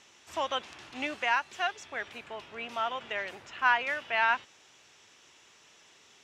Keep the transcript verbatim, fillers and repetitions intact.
Sold new bathtubs where people remodeled their entire bath.